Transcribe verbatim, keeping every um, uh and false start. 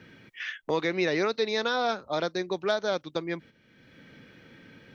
Como que mira, yo no tenía nada, ahora tengo plata, tú también